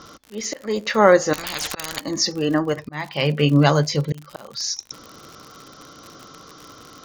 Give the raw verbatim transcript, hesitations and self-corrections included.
Recently, tourism has grown in Sarina with Mackay being relatively close.